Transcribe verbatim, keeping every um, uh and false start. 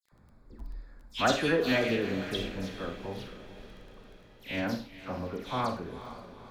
Much of it negative in Fishman circles, and some of it positive.